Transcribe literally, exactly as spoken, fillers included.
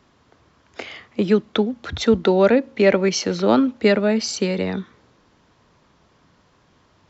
ютуб тюдоры первый сезон первая серия